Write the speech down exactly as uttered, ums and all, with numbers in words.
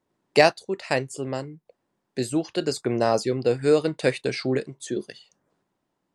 Gertrud Heinzelmann besuchte das Gymnasium der Höheren Töchterschule in Zürich.